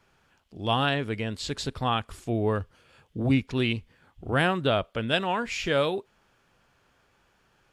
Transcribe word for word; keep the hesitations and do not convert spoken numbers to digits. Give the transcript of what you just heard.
live again, six o'clock for Weekly Roundup. And then our show